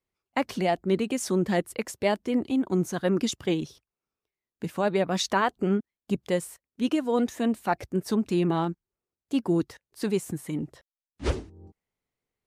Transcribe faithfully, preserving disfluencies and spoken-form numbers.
erklärt mir die Gesundheitsexpertin in unserem Gespräch. Bevor wir aber starten, gibt es, wie gewohnt, fünf Fakten zum Thema, die gut zu wissen sind.